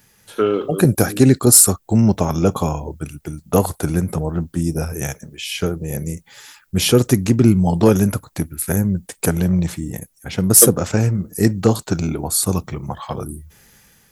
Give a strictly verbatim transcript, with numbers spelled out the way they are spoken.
ممكن تحكي لي قصة تكون متعلقة بال- بالضغط اللي انت مريت بيه ده؟ يعني مش شرط، يعني مش شرط تجيب الموضوع اللي انت كنت فاهم تكلمني فيه، يعني عشان بس ابقى فاهم ايه الضغط اللي وصلك للمرحلة دي.